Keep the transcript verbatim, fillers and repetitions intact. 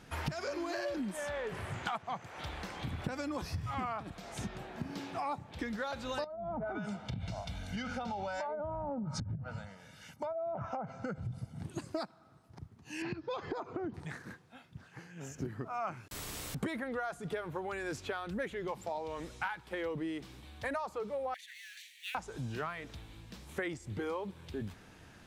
Kevin wins! Yes. Oh. Kevin wins! Uh. Oh. Congratulations, Kevin. You come away. My arms! My arms! My arms! Stupid. Uh. Big congrats to Kevin for winning this challenge. Make sure you go follow him at K O B. And also go watch Giant Face Build.